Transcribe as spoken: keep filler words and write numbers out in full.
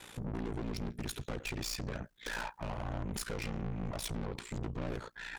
были вынуждены переступать через себя. Скажем, особенно вот в Дубаях,